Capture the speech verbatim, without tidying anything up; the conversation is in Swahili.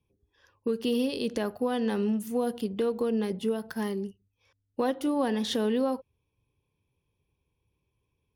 Wiki hii itakuwa na mvua kidogo na jua kali. Watu wanashauriwa